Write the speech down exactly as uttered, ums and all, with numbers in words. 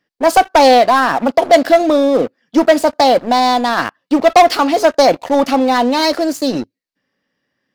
แล้วสเตทอ่ะมันต้องเป็นเครื่องมืออยู่เป็นสเตทแมนอ่ะอยู่ก็ต้องทำให้สเตทครูทำงานง่ายขึ้นสิ